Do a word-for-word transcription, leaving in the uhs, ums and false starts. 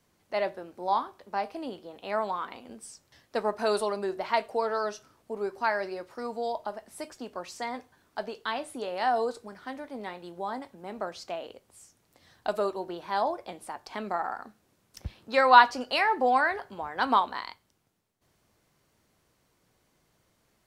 that have been blocked by Canadian Airlines. The proposal to move the headquarters would require the approval of sixty percent of the I C A O's one hundred ninety-one member states. A vote will be held in September. You're watching Airborne. More in a moment.